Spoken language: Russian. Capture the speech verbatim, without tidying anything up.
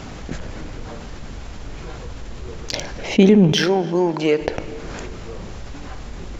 фильм жил был дед